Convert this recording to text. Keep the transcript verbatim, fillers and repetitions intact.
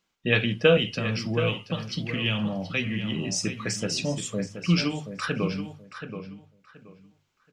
Erita est un joueur particulièrement régulier et ses prestations sont toujours très bonnes.